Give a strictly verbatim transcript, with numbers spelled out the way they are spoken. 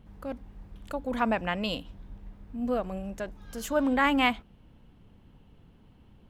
ก็ก็กูทำแบบนั้นนี่เบื่อมึงจะจะช่วยมึงได้ไง